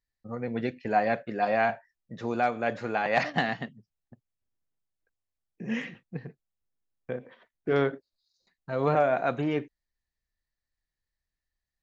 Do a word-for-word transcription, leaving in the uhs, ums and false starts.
उन्होंने मुझे खिलाया पिलाया, झूला उला झुलाया। तो वह अभी एक